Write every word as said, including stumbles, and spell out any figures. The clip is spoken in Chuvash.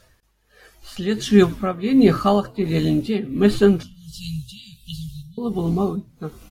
Следстви управленийӗ халӑх телелӗнче, мессенджерсенче пӗсӗркакуллӑ пулма ыйтнӑ.